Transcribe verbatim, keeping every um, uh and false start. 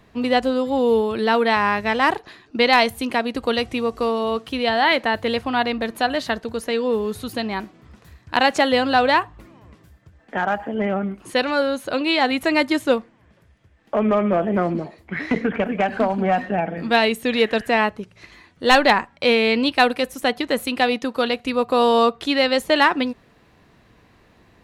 Bidatu dugu Laura Galar, bera Ezin Kabitu kolektiboko kidea da eta telefonoaren bertzalde sartuko zaigu zuzenean. Arratsaldeon, Laura? Arratsaldeon. Zer moduz, ongi aditzen gatuzu? Ondo, ondo, dena ondo. Eskerrik asko onbiatzearren. Bai, zuri etortzeagatik. Laura, eh, nik aurkeztu zaitut Ezin Kabitu kolektiboko kide bezala, baina